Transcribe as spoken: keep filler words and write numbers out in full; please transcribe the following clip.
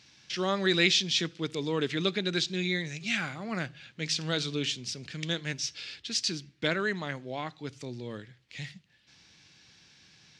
strong relationship with the Lord, if you're looking to this new year and you think, yeah, I want to make some resolutions, some commitments, just to bettering my walk with the Lord, okay?